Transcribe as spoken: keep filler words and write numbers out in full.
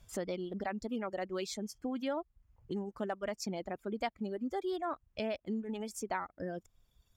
del Gran Torino Graduation Studio in collaborazione tra il Politecnico di Torino e l'Università eh,